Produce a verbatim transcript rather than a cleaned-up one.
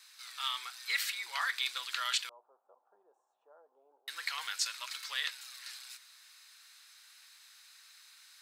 Um, if you are a Game Builder Garage developer, feel free to share a game in the comments. I'd love to play it.